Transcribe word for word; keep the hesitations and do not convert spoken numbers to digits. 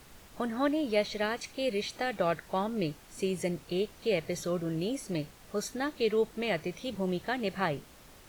उन्होंने यशराज के रिश्ता डॉट कॉम में सीज़न एक के एपिसोड उन्नीस में हुस्ना के रूप में अतिथि भूमिका निभाई।